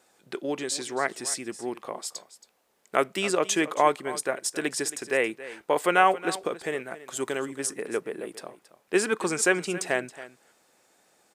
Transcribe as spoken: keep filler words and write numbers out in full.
the audience's right to see the broadcast. Now, these are two arguments that still exist today, but for now, let's put a pin in that because we're going to revisit it a little bit later. This is because in seventeen ten,